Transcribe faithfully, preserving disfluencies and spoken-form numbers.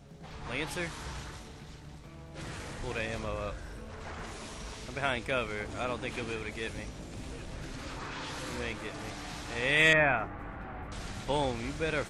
Lancer? Pull the ammo up. I'm behind cover. I don't think he'll be able to get me. You ain't get me. Yeah! Boom, you better